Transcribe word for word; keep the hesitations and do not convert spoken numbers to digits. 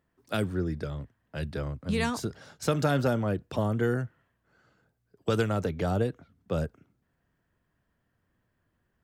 I really don't. I don't. I you mean, don't? So, sometimes I might ponder whether or not they got it, but